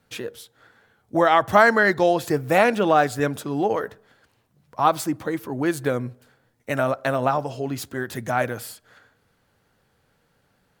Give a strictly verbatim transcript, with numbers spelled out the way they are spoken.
relationships, where our primary goal is to evangelize them to the Lord. Obviously, pray for wisdom and, and allow the Holy Spirit to guide us.